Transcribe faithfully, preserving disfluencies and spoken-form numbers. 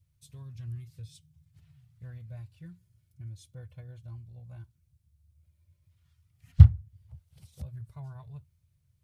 storage underneath this area back here, and the spare tires down below that. Still have your power outlet.